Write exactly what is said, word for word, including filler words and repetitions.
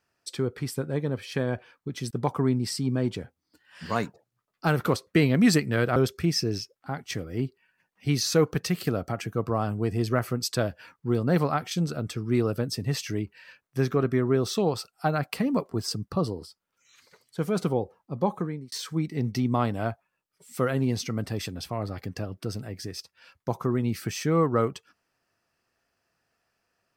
to a piece that they're going to share, which is the Boccherini C major. Right. And of course, being a music nerd, those pieces actually, he's so particular, Patrick O'Brian, with his reference to real naval actions and to real events in history. There's got to be a real source. And I came up with some puzzles. So first of all, a Boccherini suite in D minor for any instrumentation, as far as I can tell, doesn't exist. Boccherini for sure wrote